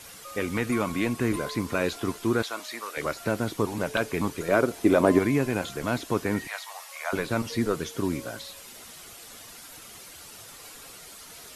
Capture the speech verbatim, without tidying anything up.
El medio ambiente y las infraestructuras han sido devastadas por un ataque nuclear, y la mayoría de las demás potencias mundiales han sido destruidas.